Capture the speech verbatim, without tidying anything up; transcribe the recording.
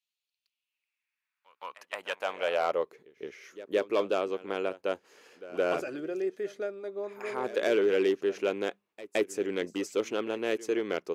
ott egyetemre járok, és gyeplabdázok mellette, de... Az előrelépés lenne, gondolom? Hát előrelépés lenne, egyszerűnek biztos nem lenne egyszerű, mert